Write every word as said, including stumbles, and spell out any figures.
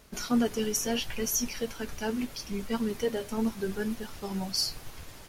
Un train d'atterrissage classique rétractable qui lui permettait d'atteindre de bonnes performances.